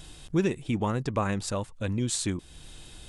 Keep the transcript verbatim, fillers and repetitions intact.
With it, he wanted to buy himself a new suit.